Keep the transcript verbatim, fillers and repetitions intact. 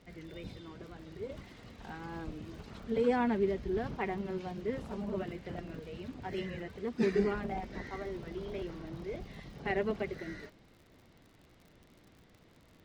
ஜெனரேஷனோட வந்து பிள்ளையான விதத்தில் படங்கள் வந்து சமூக வலைத்தளங்கள்லையும் அதே நேரத்தில் பொதுவான தகவல் வழியிலையும் வந்து பரவப்படுகின்றது.